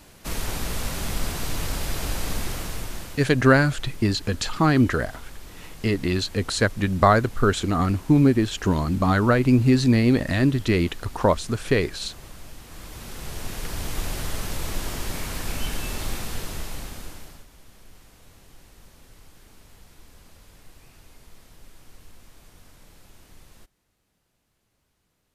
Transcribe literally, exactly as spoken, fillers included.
If a draft is a time draft, it is accepted by the person on whom it is drawn by writing his name and date across the face.